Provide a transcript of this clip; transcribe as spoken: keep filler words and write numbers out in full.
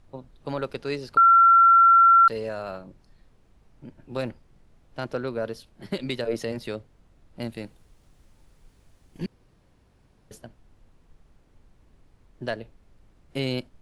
o como lo que tú dices, como sea, bueno, tantos lugares, Villavicencio, en fin, está, dale. Eh,